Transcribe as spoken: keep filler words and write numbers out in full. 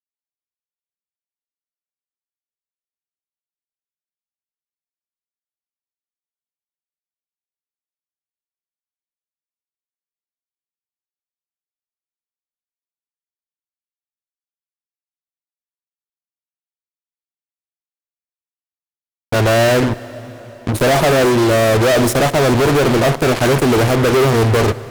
انا بصراحه انا ال- بصراحه انا البرجر من اكتر الحاجات اللي بحب اجيبها من بره.